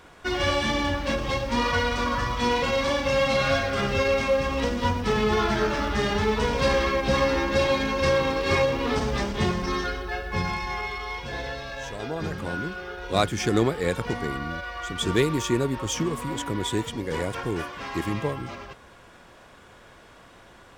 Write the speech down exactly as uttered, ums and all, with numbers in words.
Sommeren er kommet. Radio Shalom er atter på banen. Som sædvanligt sender vi på syvogfirs komma seks megahertz på F M-båndet.